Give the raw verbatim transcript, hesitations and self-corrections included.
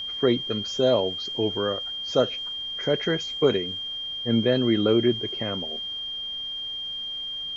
freight themselves over such treacherous footing, and then reloaded the camel.